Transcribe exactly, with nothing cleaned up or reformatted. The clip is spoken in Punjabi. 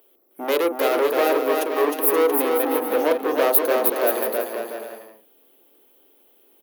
ਮੇਰੇ ਕਾਰੋਬਾਰ ਵਿੱਚ ਉਲਟ ਫੇਰ ਨੇ ਮੈਨੂੰ ਬਹੁਤ ਉਦਾਸ ਕਰ ਦਿੱਤਾ ਹੈ।